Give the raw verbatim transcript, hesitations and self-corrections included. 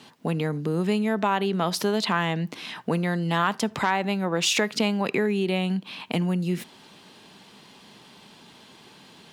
when you're moving your body most of the time, when you're not depriving or restricting what you're eating, and when you